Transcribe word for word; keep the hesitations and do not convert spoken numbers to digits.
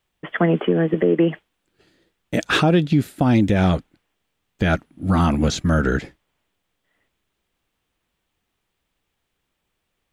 I was twenty-two as a baby. How did you find out that Ron was murdered?